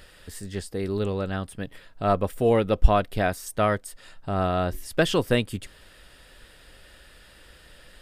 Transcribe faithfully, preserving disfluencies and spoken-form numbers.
This is just a little announcement uh, before the podcast starts. Uh, special thank you to